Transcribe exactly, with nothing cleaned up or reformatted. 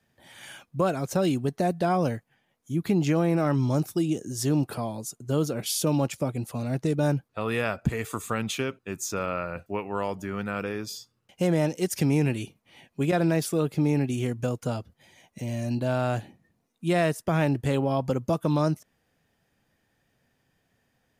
But I'll tell you, with that dollar, you can join our monthly Zoom calls. Those are so much fucking fun, aren't they, Ben? Hell yeah. Pay for friendship. It's uh, what we're all doing nowadays. Hey, man, it's community. We got a nice little community here built up. And, uh, yeah, it's behind the paywall, but a buck a month.